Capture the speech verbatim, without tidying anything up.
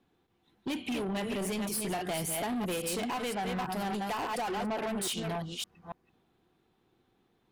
Le piume presenti sulla testa, invece, avevano una tonalità giallo-marroncino.